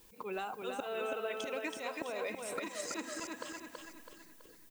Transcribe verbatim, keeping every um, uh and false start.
O sea, de verdad quiero que sea jueves.